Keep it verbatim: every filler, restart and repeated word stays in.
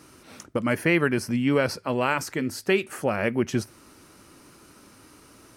But my favorite is the U S Alaskan state flag, which is